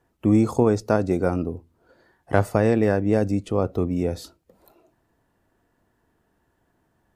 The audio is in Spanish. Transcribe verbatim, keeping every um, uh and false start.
tu hijo está llegando. Rafael le había dicho a Tobías.